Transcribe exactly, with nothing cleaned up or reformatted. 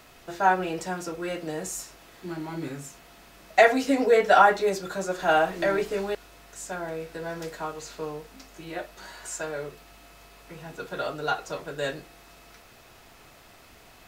The family in terms of weirdness. My mum is. Everything weird that I do is because of her. Yeah. Everything weird. Sorry, the memory card was full. Yep. So we had to put it on the laptop and then